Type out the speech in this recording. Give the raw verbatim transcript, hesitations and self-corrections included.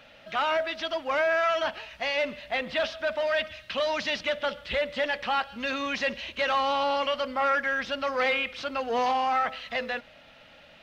Garbage of the world, and and just before it closes, get the ten, ten o'clock news and get all of the murders and the rapes and the war, and then